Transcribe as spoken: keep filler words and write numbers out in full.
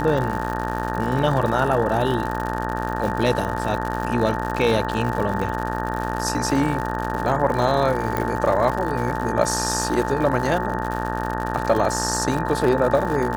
en una jornada laboral completa, o sea, igual que aquí en Colombia. Sí, sí, una jornada de, de trabajo de, de las siete de la mañana hasta las cinco o seis de la tarde,